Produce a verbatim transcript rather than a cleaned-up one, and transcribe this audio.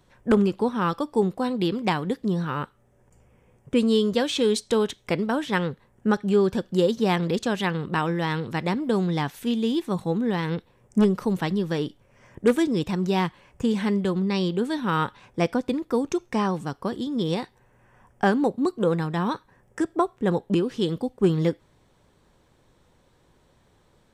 đồng nghiệp của họ có cùng quan điểm đạo đức như họ. Tuy nhiên, giáo sư Stoltz cảnh báo rằng mặc dù thật dễ dàng để cho rằng bạo loạn và đám đông là phi lý và hỗn loạn, nhưng không phải như vậy. Đối với người tham gia, thì hành động này đối với họ lại có tính cấu trúc cao và có ý nghĩa. Ở một mức độ nào đó, cướp bóc là một biểu hiện của quyền lực.